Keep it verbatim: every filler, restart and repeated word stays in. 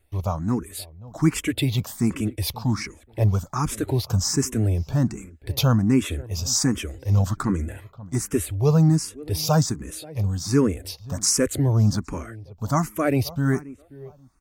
without notice. Quick strategic thinking is crucial, and with obstacles consistently impending, determination is essential in overcoming them. It's this willingness, decisiveness, and resilience that sets Marines apart. With our fighting spirit,